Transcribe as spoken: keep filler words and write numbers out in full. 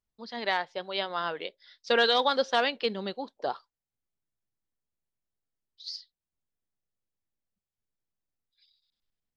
Muchas gracias, muy amable. Sobre todo cuando saben que no me gusta.